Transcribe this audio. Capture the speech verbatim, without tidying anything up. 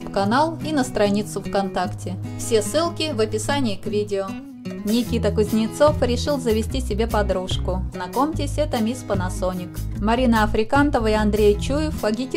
в канал и на страницу ВКонтакте. Все ссылки в описании к видео. Никита Кузнецов решил завести себе подружку. Знакомьтесь, это мисс Panasonic. Марина Африкантова и Андрей Чуев агитируют